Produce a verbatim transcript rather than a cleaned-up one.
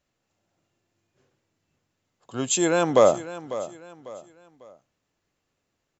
включи рэмбо